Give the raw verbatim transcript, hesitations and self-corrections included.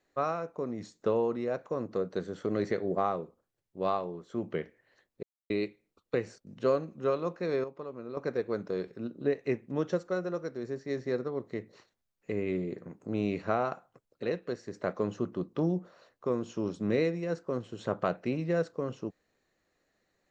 Ah, con historia, con todo. Entonces uno dice, wow, wow, súper. Eh, pues yo, yo lo que veo, por lo menos lo que te cuento, eh, le- eh, muchas cosas de lo que tú dices sí es cierto porque eh, mi hija, Red, pues está con su tutú, con sus medias, con sus zapatillas, con su